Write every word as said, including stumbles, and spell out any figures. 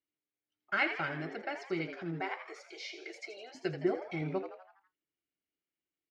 I find that the best way to combat this issue is to use the built-in vocabulary